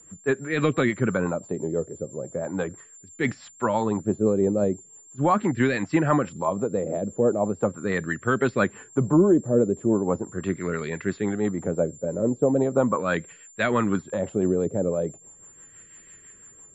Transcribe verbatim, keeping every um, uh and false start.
it, it looked like it could have been in upstate New York or something like that. And like this big sprawling facility, and like just walking through that and seeing how much love that they had for it and all the stuff that they had repurposed. Like the brewery part of the tour wasn't particularly interesting to me because I've been on so many of them, but like that one was actually really kind of like